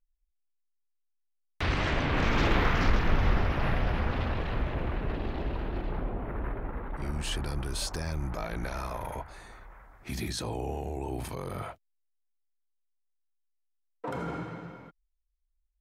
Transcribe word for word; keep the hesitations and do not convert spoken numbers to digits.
You should understand by now, it is all over.